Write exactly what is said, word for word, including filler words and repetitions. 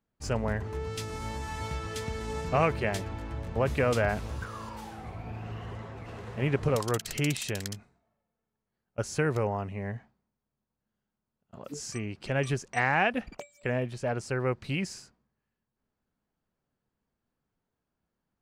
somewhere. Okay. Let go of that. I need to put a rotation, a servo on here. Let's see. Can I just add? Can I just add a servo piece?